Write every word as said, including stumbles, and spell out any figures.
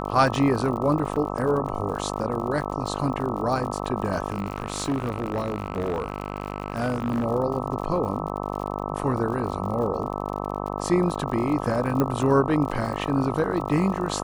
Haji is a wonderful Arab horse that a reckless hunter rides to death in the pursuit of a wild boar. And the moral of the poem, for there is a moral, seems to be that an absorbing passion is a very dangerous